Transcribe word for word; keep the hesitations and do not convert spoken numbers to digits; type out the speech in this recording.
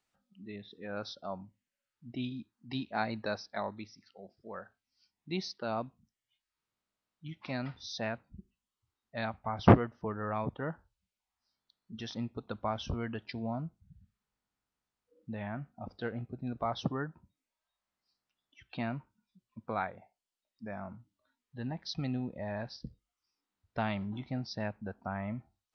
This is um, D L B six oh four. This tab, you can set a password for the router. Just input the password that you want. Then after inputting the password, you can apply. Then the next menu is time. You can set the time